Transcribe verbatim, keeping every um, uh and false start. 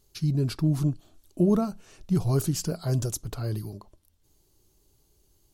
verschiedenen Stufen oder die häufigste Einsatzbeteiligung.